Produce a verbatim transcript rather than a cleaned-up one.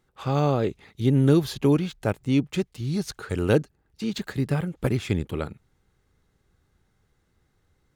ہاے! یہ نٔو سٹورٕچ ترتیب چھےٚ تیٖژ کھرۍلد ز یہ چھ خریدارن پریشانی تلان۔